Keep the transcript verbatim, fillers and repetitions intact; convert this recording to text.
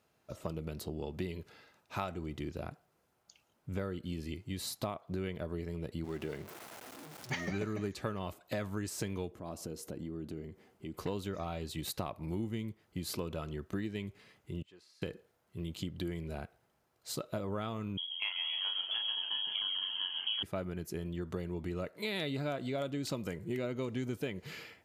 a fundamental well-being. How do we do that? Very easy. You stop doing everything that you were doing. You literally turn off every single process that you were doing. You close your eyes, you stop moving, you slow down your breathing, and you just sit and you keep doing that. So around five minutes in, your brain will be like, yeah, you got, you got to do something. You got to go do the thing.